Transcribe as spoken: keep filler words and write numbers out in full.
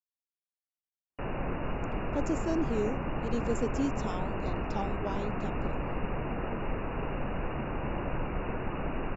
Patterson Hill, University Town and Tong Wai Temple.